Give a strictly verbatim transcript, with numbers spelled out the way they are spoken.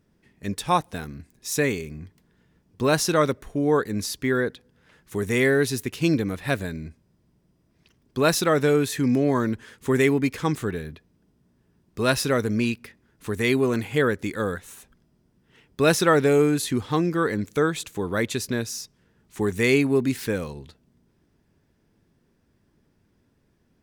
and taught them, saying, Blessed are the poor in spirit, for theirs is the kingdom of heaven. Blessed are those who mourn, for they will be comforted. Blessed are the meek, for they will inherit the earth. Blessed are those who hunger and thirst for righteousness, for they will be filled.